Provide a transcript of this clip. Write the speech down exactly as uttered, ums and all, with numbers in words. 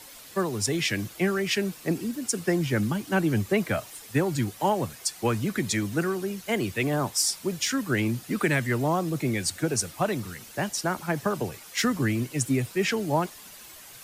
fertilization, aeration, and even some things you might not even think of. They'll do all of it, while you could do literally anything else. With TruGreen, you can have your lawn looking as good as a putting green. That's not hyperbole. TruGreen is the official lawn...